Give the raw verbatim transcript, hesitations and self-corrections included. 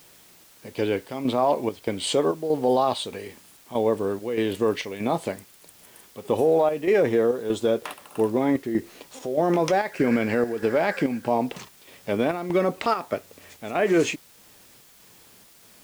because it comes out with considerable velocity. However, it weighs virtually nothing. But the whole idea here is that we're going to form a vacuum in here with the vacuum pump, and then I'm going to pop it. And I just